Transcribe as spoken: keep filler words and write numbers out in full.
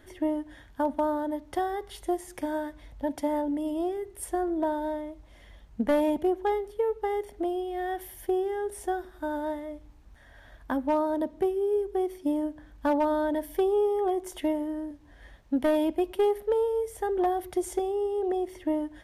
through. I wanna touch the sky, don't tell me it's a lie. Baby, when you're with me, I feel so high. I wanna be with you, I wanna feel it's true. Baby, give me some love to see me through.